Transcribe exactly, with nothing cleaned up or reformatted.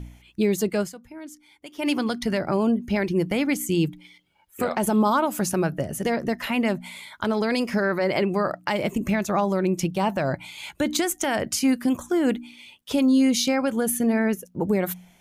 years ago. So parents, they can't even look to their own parenting that they received for yeah. as a model for some of this. They're they're kind of on a learning curve, and, and we're I, I think parents are all learning together. But just uh, to conclude, can you share with listeners where to